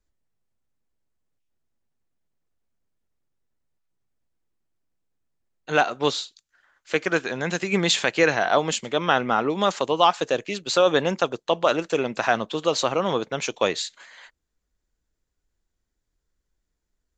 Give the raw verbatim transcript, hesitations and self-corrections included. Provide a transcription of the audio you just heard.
لا بص، فكرة ان انت تيجي مش فاكرها او مش مجمع المعلومة، فده ضعف تركيز بسبب ان انت بتطبق ليلة الامتحان وبتفضل سهران وما بتنامش كويس.